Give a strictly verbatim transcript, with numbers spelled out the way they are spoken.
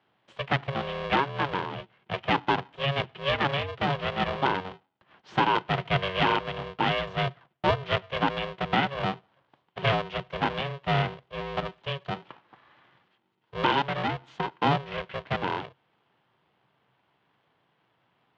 Se Catino non inganna mai e che appartiene pienamente al genere umano, sarà perché viviamo in un paese oggettivamente bello e oggettivamente imbruttito. Ma la bellezza oggi più che mai